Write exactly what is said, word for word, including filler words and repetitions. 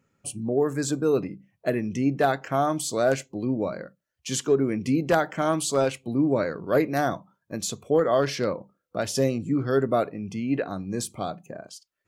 more visibility at Indeed.com slash Blue Wire. Just go to Indeed.com slash Blue Wire right now and support our show by saying you heard about Indeed on this podcast.